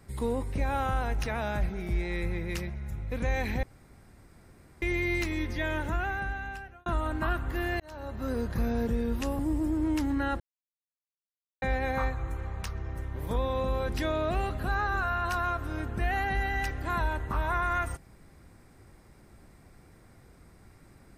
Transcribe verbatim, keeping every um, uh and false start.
को क्या चाहिए रह जहाँ रौनक अब घर वो न है, वो जो ख्वाब देखा था